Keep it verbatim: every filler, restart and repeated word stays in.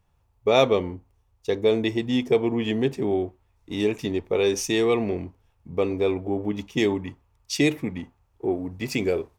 Babam caggal nde heɗi kabaruji meteo yaltini paray sewal mum bangal gobuji kewɗi certuɗi o udditingal.